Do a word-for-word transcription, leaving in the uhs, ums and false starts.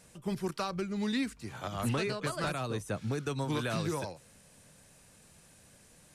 в комфортабельному ліфті. Ми старалися, ми домовлялися.